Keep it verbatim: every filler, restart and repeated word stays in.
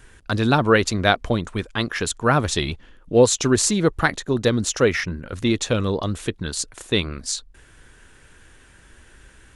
and elaborating that point with anxious gravity was to receive a practical demonstration of the eternal unfitness of things.